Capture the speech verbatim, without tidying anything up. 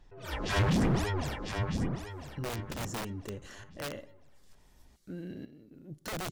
nel presente. Eh, tu